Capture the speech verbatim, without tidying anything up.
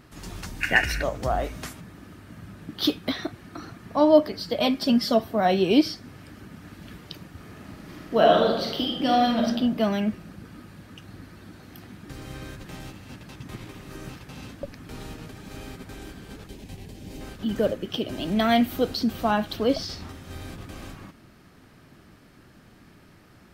That's not right. Oh look, it's the editing software I use. Well, let's keep going, let's keep going. You gotta be kidding me. Nine flips and five twists.